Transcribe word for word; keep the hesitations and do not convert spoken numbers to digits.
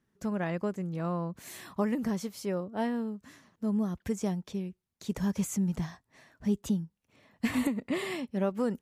고통을 알거든요. 얼른 가십시오. 아유, 너무 아프지 않길 기도하겠습니다. 화이팅! 여러분,